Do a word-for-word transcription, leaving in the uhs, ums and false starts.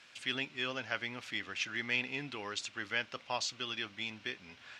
feeling ill and having a fever should remain indoors to prevent the possibility of being bitten,